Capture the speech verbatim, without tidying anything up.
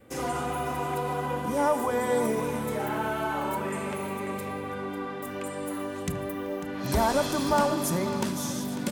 Yahweh, Yahweh, God of the mountains,